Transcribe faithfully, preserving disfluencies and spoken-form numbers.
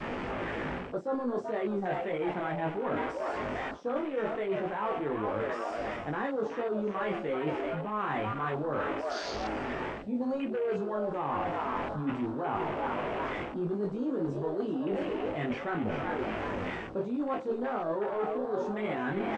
But someone will say, you have faith and I have works. Show me your faith without your works, and I will show you my faith by my works. You believe there is one God. You do well. Even the demons believe and tremble. But do you want to know, O foolish man,